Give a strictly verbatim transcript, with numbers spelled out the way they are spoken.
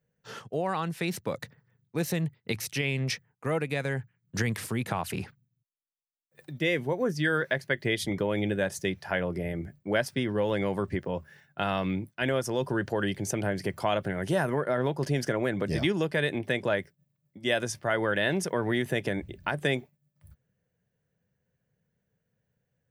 Or on Facebook. Listen, exchange, grow together, drink free coffee. Dave, what was your expectation going into that state title game? Westby rolling over people. Um, I know as a local reporter, you can sometimes get caught up and you're like, yeah, our local team's going to win. But yeah. Did you look at it and think like, yeah, this is probably where it ends? Or were you thinking, I think